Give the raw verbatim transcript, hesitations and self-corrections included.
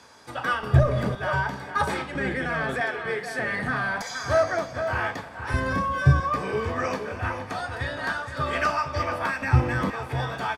So I know you lie. I see you making eyes at a big Shanghai. Who broke the light? Who broke the light? You know I'm gonna find out now before the night.